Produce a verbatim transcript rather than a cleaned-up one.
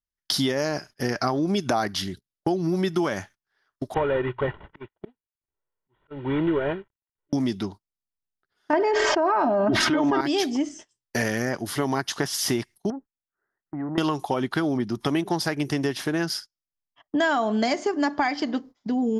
que é, é a umidade. Quão úmido é? O colérico é seco, o sanguíneo é úmido. Olha só, o fleumático, não sabia disso. É, o fleumático é seco e o melancólico é úmido. Também consegue entender a diferença? Não, nessa, na parte do, do